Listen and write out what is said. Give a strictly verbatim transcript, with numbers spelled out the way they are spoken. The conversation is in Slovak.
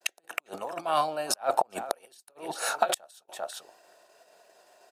normálne zákony priestoru a času. času.